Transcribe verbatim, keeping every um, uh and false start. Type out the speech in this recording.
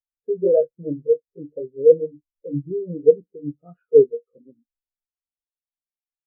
zugelassenen sechzehn Personen entgingen sämtlichen Fahrstolperungen.